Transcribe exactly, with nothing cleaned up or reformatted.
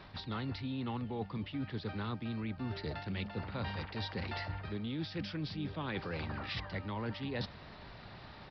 S nineteen onboard computers have now been rebooted to make the perfect estate. The new Citroën C five range, technology as